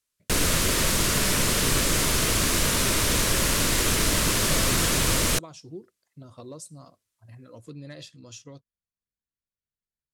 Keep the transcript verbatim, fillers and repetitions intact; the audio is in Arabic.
سبع شهور إحنا خلّصنا يعني إحنا المفروض نناقش المشروع